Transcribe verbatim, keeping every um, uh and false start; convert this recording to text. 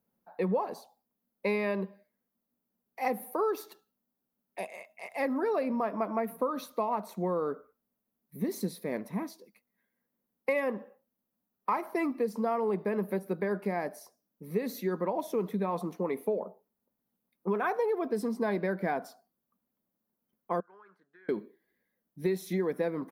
It was. And at first, and really my, my, my first thoughts were, this is fantastic. And I think this not only benefits the Bearcats this year, but also in two thousand twenty-four. When I think of what the Cincinnati Bearcats are going to do this year with Evan